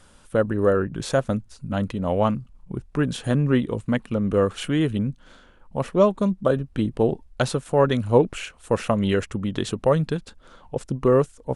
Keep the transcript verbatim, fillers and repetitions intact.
February the seventh, nineteen oh one, with Prince Henry of Mecklenburg-Schwerin, was welcomed by the people as affording hopes, for some years to be disappointed, of the birth of